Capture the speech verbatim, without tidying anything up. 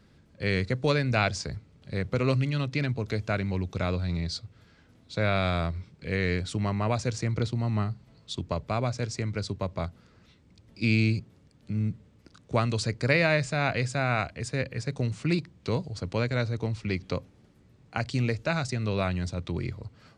eh, que pueden darse, eh, pero los niños no tienen por qué estar involucrados en eso. O sea, eh, su mamá va a ser siempre su mamá, su papá va a ser siempre su papá. Y cuando se crea esa, esa, ese, ese conflicto, o se puede crear ese conflicto, a quien le estás haciendo daño es a tu hijo.